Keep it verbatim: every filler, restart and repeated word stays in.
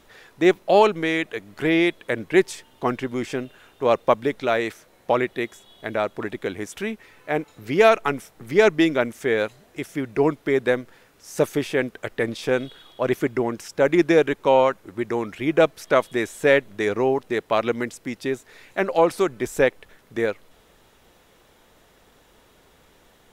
They've all made a great and rich contribution to our public life, politics, and our political history. And we are, we are being unfair if we don't pay them sufficient attention, or if we don't study their record, if we don't read up stuff they said, they wrote, their parliament speeches, and also dissect their